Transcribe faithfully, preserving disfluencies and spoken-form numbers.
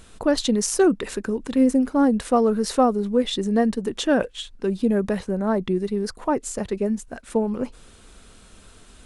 The question is so difficult that he is inclined to follow his father's wishes and enter the church, though you know better than I do that he was quite set against that formerly.